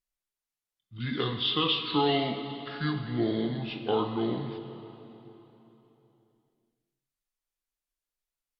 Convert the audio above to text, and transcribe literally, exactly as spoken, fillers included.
The ancestral pueblones are known